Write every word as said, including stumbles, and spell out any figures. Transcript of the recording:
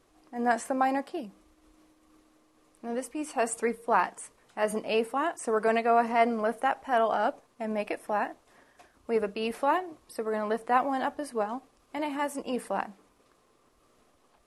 and that's the minor key. Now this piece has three flats. It has an A flat, so we're going to go ahead and lift that pedal up and make it flat. We have a B flat, so we're going to lift that one up as well, and it has an E flat.